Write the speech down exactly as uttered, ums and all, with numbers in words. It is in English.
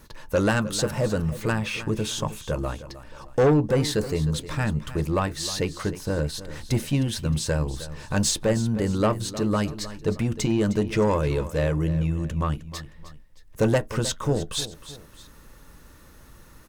The lamps of heaven flash with a softer light. All baser things pant with life's sacred thirst, diffuse themselves, and spend in love's delight the beauty and the joy of their renewed might. The leprous corpse